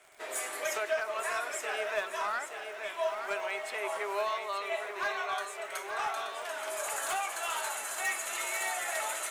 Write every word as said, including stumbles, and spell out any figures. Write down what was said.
So come with us even, Mark, when we take you all over the U S and the world.